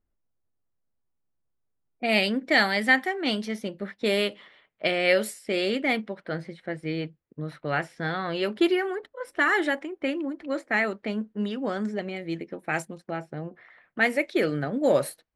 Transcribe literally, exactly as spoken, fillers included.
É, então, exatamente assim, porque é, eu sei da importância de fazer musculação e eu queria muito gostar, eu já tentei muito gostar. Eu tenho mil anos da minha vida que eu faço musculação, mas é aquilo, não gosto.